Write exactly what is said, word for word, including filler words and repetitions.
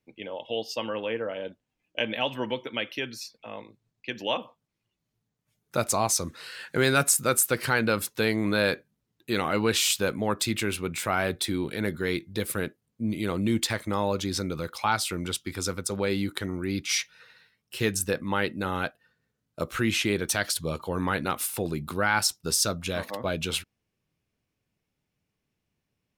you know, a whole summer later, I had, I had an algebra book that my kids, um, kids love. That's awesome. I mean, that's, that's the kind of thing that, you know, I wish that more teachers would try to integrate different, you know, new technologies into their classroom, just because if it's a way you can reach kids that might not appreciate a textbook or might not fully grasp the subject uh-huh. by just